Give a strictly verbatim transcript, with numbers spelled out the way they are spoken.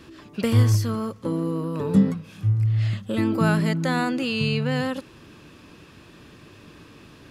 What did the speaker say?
Beso, oh, lenguaje tan divertido.